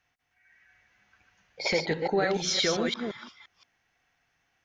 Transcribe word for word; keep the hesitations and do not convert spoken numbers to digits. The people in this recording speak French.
Cette coalition